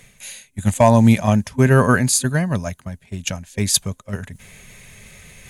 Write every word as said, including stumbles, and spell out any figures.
You can follow me on Twitter or Instagram, or like my page on Facebook. Or